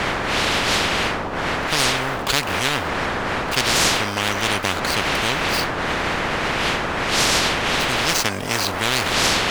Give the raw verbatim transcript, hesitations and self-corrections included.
Oh, good, yeah. Take this from my little box of quotes. To listen is very